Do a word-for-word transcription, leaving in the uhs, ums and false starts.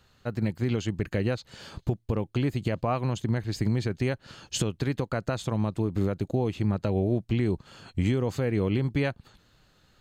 την εκδήλωση πυρκαγιάς που προκλήθηκε από άγνωστη μέχρι στιγμής αιτία στο τρίτο κατάστρωμα του επιβατικού οχηματαγωγού πλοίου Euroferry Olympia